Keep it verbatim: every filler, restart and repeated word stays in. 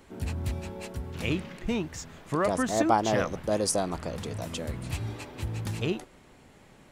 Eight pinks for a Guys, pursuit everybody know that the bet is done. I'm not going to do that joke. Eight.